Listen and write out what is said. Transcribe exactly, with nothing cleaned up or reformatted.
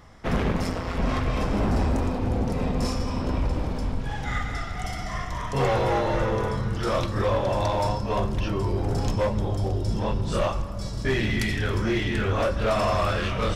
Om Jagra Bamju Bamu Mamza Veer Veer Hadaj